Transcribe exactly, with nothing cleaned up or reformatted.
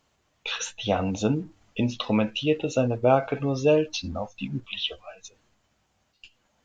Christiansen instrumentierte seine Werke nur selten auf die übliche Weise.